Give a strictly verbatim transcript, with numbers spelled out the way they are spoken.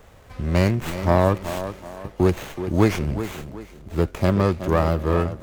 Men's Hearts with Vision, the camel driver